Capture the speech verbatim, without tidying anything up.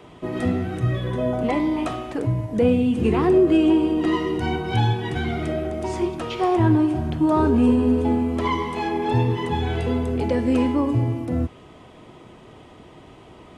Nel letto dei grandi, se c'erano i tuoni, ed avevo